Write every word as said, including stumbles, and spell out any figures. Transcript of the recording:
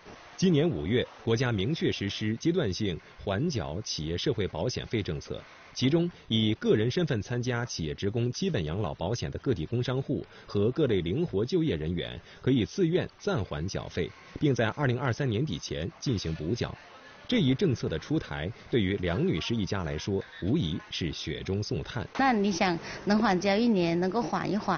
今年五月，国家明确实施阶段性缓缴企业社会保险费政策，其中以个人身份参加企业职工基本养老保险的个体工商户和各类灵活就业人员可以自愿暂缓缴费，并在二零二三年底前进行补缴。这一政策的出台，对于梁女士一家来说，无疑是雪中送炭。那你想，能缓缴一年，能够缓一缓，